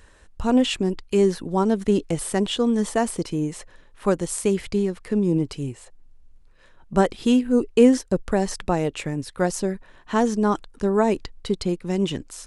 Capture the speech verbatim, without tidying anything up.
Punishment is one of the essential necessities for the safety of communities. But he who is oppressed by a transgressor has not the right to take vengeance.